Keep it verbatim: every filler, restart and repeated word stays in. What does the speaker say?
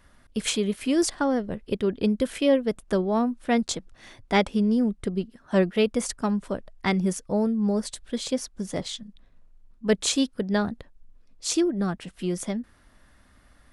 If she refused, however, it would interfere with the warm friendship that he knew to be her greatest comfort and his own most precious possession. But she could not. She would not refuse him.